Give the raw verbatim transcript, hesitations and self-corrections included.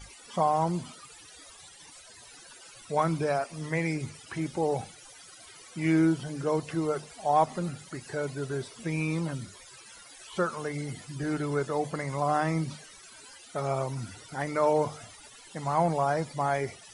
Psalms, one that many people use and go to it often because of this theme, and certainly due to its opening lines. Um, I know in my own life, my